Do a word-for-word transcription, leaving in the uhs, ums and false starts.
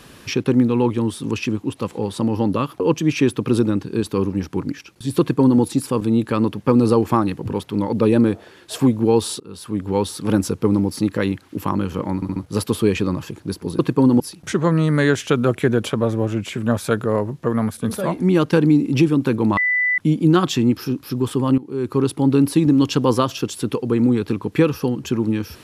się terminologią z właściwych ustaw o samorządach. Oczywiście jest to prezydent, jest to również burmistrz. Z istoty pełnomocnictwa wynika no, to pełne zaufanie po prostu. No, oddajemy swój głos, swój głos w ręce pełnomocnika i ufamy, że on zastosuje się do naszych dyspozycji. Z istoty pełnomocnictwa. Przypomnijmy jeszcze, do kiedy trzeba złożyć wniosek o pełnomocnictwo. Tutaj mija termin dziewiątego marca. I inaczej niż przy, przy głosowaniu korespondencyjnym, no trzeba zastrzec, czy to obejmuje tylko pierwszą, czy również